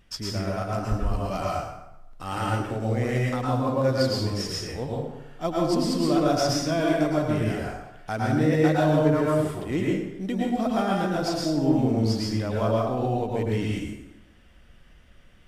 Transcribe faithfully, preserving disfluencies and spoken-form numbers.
sira abantu wababa antu omwe amamagazi omeseko akuzusula asikali amadera amene adawombera futi ndi kupha ana a sukulu mu mzinda wa Obedi.